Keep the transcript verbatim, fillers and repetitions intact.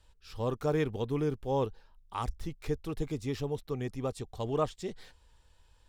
সরকারের বদলের পর আর্থিক ক্ষেত্র থেকে যে সমস্ত নেতিবাচক খবর আসছে